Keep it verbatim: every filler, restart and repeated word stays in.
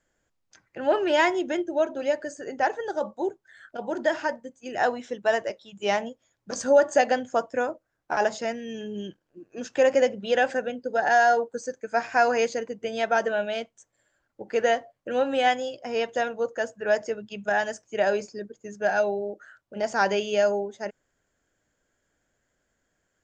المهم يعني بنت برضه ليها قصة. انت عارف ان غبور غبور ده حد تقيل قوي في البلد اكيد يعني، بس هو اتسجن فترة علشان مشكلة كده كبيرة، فبنته بقى وقصة كفاحها وهي شالت الدنيا بعد ما مات وكده. المهم يعني هي بتعمل بودكاست دلوقتي وبتجيب بقى ناس كتير قوي، سليبرتيز بقى و... وناس عادية ومش عارف